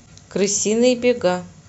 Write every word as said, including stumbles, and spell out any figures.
крысиные бега